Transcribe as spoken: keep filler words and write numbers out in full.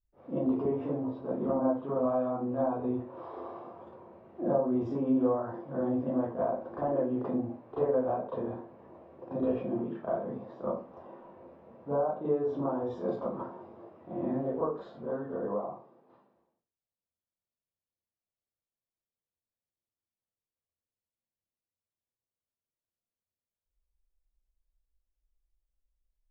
indications that you don't have to rely on uh, the L V Z or, or anything like that. Kind of you can tailor that to the condition of each battery. So that is my system, and it works very, very well.